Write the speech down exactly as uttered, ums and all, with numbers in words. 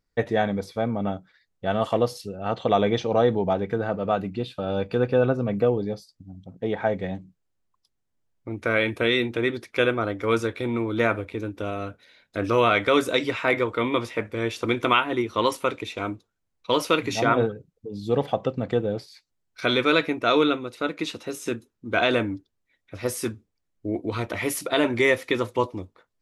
يعني بس فاهم انا، يعني انا خلاص هدخل على جيش قريب، وبعد كده هبقى بعد الجيش، فكده كده لازم اتجوز يا اسطى، اي حاجه يعني. انت انت ايه انت ليه بتتكلم على الجواز كأنه لعبة كده؟ انت اللي هو اتجوز اي حاجة وكمان ما بتحبهاش، طب انت معاها ليه؟ خلاص فركش يا عم، خلاص يا فركش يا عم. عم الظروف حطتنا كده يا اسطى. خلي بالك انت اول لما تفركش هتحس ب- بألم، هتحس ب... و- وهتحس بألم جاف كده في بطنك.